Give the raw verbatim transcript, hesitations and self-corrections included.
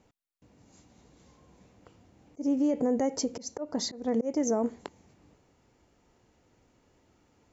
привет на датчике штока шевроле резо